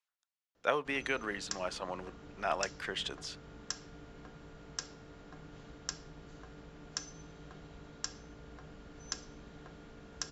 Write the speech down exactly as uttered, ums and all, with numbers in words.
That would be a good reason why someone would not like Christians.